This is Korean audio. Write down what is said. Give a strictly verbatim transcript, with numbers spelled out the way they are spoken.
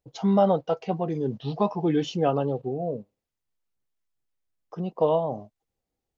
천만 원 딱 해버리면 누가 그걸 열심히 안 하냐고. 그니까,